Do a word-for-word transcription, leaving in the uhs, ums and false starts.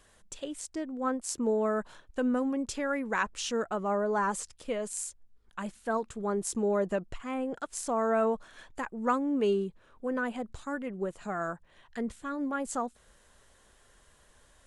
tasted once more the momentary rapture of our last kiss. I felt once more the pang of sorrow that wrung me when I had parted with her, and found myself